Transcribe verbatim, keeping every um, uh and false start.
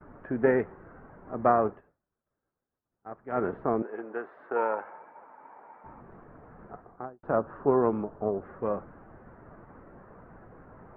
today about Afghanistan in this uh, I S A F forum of uh,